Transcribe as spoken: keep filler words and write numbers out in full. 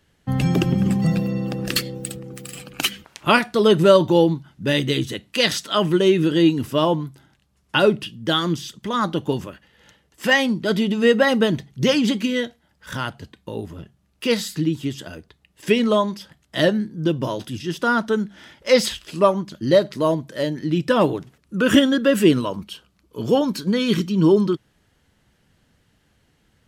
Hartelijk welkom bij deze kerstaflevering van Uit Daans Platenkoffer. Fijn dat u er weer bij bent. Deze keer gaat het over kerstliedjes uit Finland en de Baltische Staten, Estland, Letland en Litouwen. Beginnen bij Finland. Rond negentienhonderd